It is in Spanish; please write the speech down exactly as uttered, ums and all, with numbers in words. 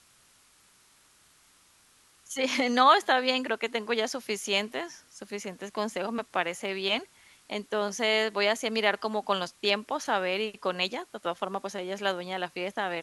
Sí, no, está bien, creo que tengo ya suficientes, suficientes consejos, me parece bien. Entonces voy así a mirar como con los tiempos, a ver, y con ella, de todas formas, pues ella es la dueña de la fiesta, a ver